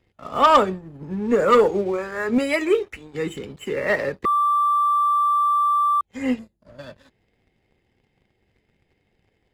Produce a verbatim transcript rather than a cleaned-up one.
Oh, não, é meia limpinha, gente, é...